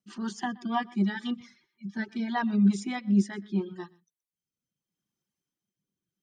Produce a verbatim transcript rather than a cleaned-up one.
glifosatoak eragin zitzakeela minbiziak gizakiengan.